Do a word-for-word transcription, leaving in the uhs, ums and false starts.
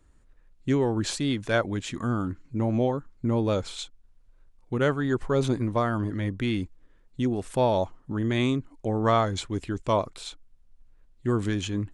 You will receive that which you earn, no more, no less. Whatever your present environment may be, you will fall, remain, or rise with your thoughts. Your vision,